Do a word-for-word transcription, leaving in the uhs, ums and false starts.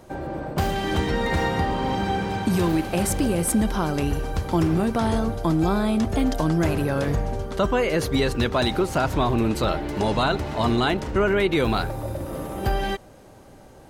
You're with S B S Nepali on mobile, online and on radio. तपाई S B S Nepali को साथमा हुनुहुन्छ mobile, online र रेडियोमा।